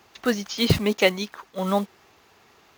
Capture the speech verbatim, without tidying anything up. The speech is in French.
dispositif mécanique, on en